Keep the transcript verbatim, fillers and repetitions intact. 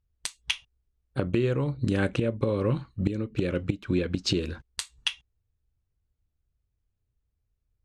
Abiro nyaka ki aboro bino pyera abic wi abicel.